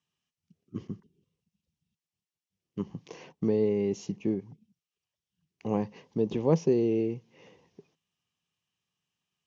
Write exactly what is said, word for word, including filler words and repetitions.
Mhm, mhm. Mais si tu... Ouais, mais tu vois, c'est...